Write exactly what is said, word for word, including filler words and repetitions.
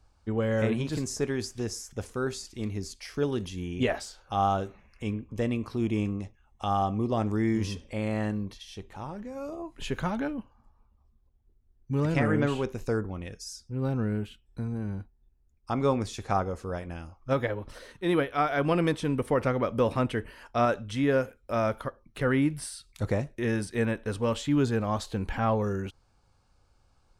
Where and he just, considers this the first in his trilogy. Yes. Uh, in, then including uh, Moulin Rouge mm-hmm. and Chicago. Chicago. Moulin I can't Rouge. remember what the third one is. Moulin Rouge. Uh, I'm going with Chicago for right now. Okay. Well, anyway, I, I want to mention before I talk about Bill Hunter, uh, Gia uh, Car- Carides. Okay. Is in it as well. She was in Austin Powers.